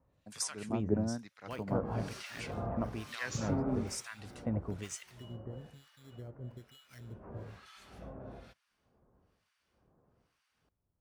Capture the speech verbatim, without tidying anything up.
um problema grande para tomar não, não, standard clinical visit.